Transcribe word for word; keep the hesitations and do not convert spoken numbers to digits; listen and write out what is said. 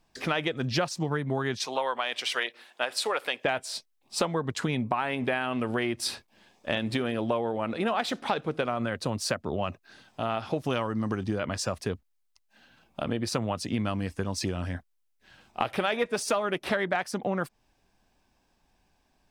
Can I get an adjustable rate mortgage to lower my interest rate? And I sort of think that's somewhere between buying down the rate and doing a lower one. You know, I should probably put that on there, its own separate one. Uh, hopefully I'll remember to do that myself too. Uh, maybe someone wants to email me if they don't see it on here. Uh, can I get the seller to carry back some owner